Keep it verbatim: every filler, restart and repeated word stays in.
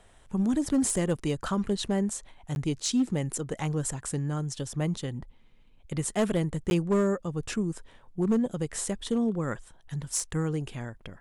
From what has been said of the accomplishments and the achievements of the Anglo-Saxon nuns just mentioned, it is evident that they were, of a truth, women of exceptional worth and of sterling character.